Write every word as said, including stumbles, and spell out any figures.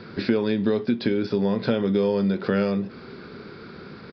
Filling broke the tooth a long time ago in the crown.